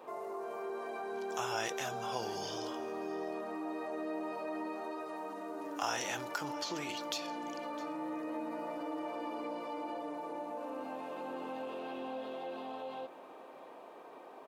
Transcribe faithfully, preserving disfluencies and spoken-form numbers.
I am whole. I am complete.